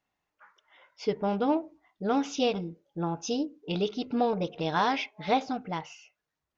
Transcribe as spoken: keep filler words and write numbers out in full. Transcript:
Cependant, l'ancienne lentille et l'équipement d'éclairage restent en place.